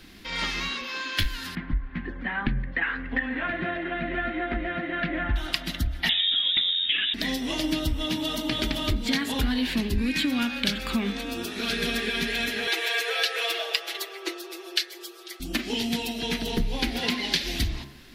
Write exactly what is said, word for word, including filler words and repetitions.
Just got it from Gucci Wap dot com.